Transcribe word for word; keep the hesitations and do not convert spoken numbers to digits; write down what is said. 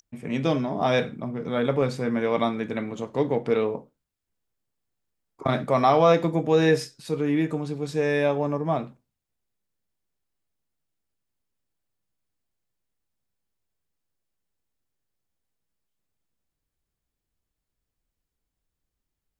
Infinitos, ¿no? A ver, aunque la isla puede ser medio grande y tener muchos cocos, pero con, con agua de coco puedes sobrevivir como si fuese agua normal.